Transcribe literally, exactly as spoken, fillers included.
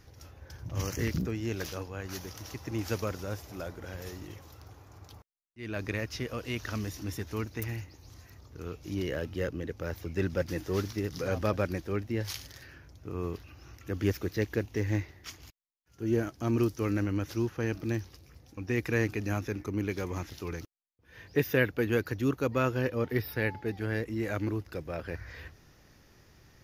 और एक तो ये लगा हुआ है, ये देखिए कितनी ज़बरदस्त लग रहा है ये ये लग रहा है अच्छे। और एक हम इसमें से तोड़ते हैं, तो ये आ गया मेरे पास, तो दिलबर ने तोड़ दिया, बाबर ने तोड़ दिया। तो अभी इसको चेक करते हैं। तो ये अमरूद तोड़ने में मसरूफ़ है अपने, देख रहे हैं कि जहाँ से इनको मिलेगा वहाँ से तोड़ेंगे। इस साइड पे जो है खजूर का बाग है और इस साइड पे जो है ये अमरूद का बाग है।